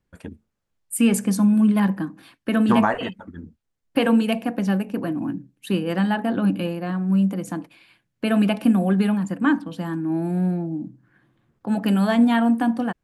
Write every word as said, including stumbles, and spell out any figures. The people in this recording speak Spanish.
que Sí, es que son muy largas, pero son mira varias que, también. pero mira que a pesar de que, bueno, bueno, sí, eran largas, lo- era muy interesante, pero mira que no volvieron a hacer más, o sea, no, como que no dañaron tanto la